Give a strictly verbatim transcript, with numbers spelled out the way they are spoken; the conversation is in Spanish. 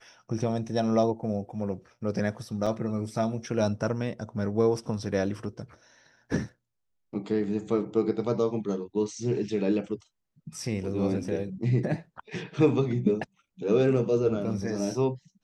Últimamente ya no lo hago como, como lo, lo tenía acostumbrado, pero me gustaba mucho levantarme a comer huevos con cereal y fruta. Ok, fue- pero ¿qué te ha faltado comprar? Los huevos, el cereal y la fruta, Sí, los huevos, el últimamente. cereal. Un poquito. Pero bueno, no pasa nada, no pasa nada. Entonces, Eso,